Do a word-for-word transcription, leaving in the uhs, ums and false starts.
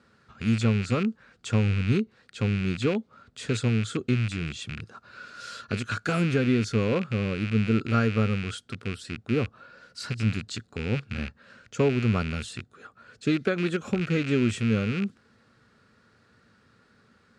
이정선, 정훈이, 정미조, 최성수, 임지훈 씨입니다. 아주 가까운 자리에서 어, 이분들 라이브하는 모습도 볼 수 있고요. 사진도 찍고 네, 저하고도 만날 수 있고요. 저희 백뮤직 홈페이지에 오시면